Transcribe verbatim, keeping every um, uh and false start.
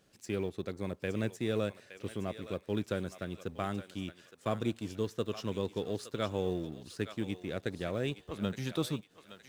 cieľov sú tzv. Pevné ciele, to sú napríklad policajné stanice, banky, fabriky s dostatočnou veľkou ostrahou, security a tak ďalej. Čiže to sú